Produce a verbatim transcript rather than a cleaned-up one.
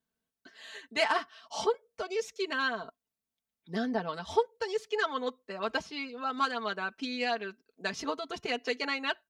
で、あ、本当に好きな、なんだろうな、本当に好きなものって、私はまだまだ ピーアール、だ仕事としてやっちゃいけないなっ